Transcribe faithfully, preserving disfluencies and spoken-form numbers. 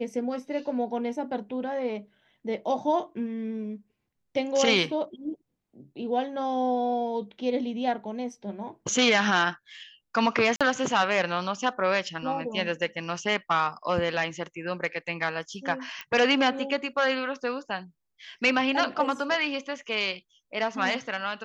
que se muestre como con esa apertura de, de ojo, mm, tengo Sí, esto y igual no quieres lidiar con esto, ¿no? sí, ajá. Como que ya se lo hace saber, ¿no? No se aprovecha, ¿no? ¿Me Claro, entiendes? De que no sepa o de la incertidumbre que tenga la chica. sí, Pero dime, ¿a ti qué sí. tipo de libros te gustan? Me imagino, Am- como tú es, me dijiste es que eras mm, maestra, ¿no?